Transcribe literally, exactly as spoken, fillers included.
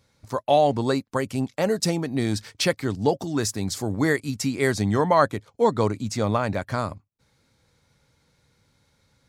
For all the late-breaking entertainment news, check your local listings for where E T airs in your market or go to E T online dot com.